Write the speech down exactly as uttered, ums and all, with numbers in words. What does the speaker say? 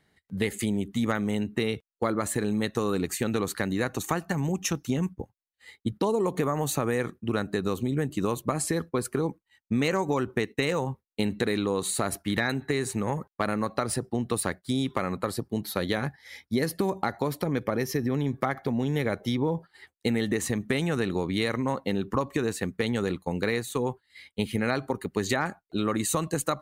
definitivamente cuál va a ser el método de elección de los candidatos. Falta mucho tiempo. Y todo lo que vamos a ver durante dos mil veintidós va a ser, pues creo, mero golpeteo entre los aspirantes, ¿no? Para anotarse puntos aquí, para anotarse puntos allá. Y esto a costa, me parece, de un impacto muy negativo en el desempeño del gobierno, en el propio desempeño del Congreso, en general, porque pues ya el horizonte está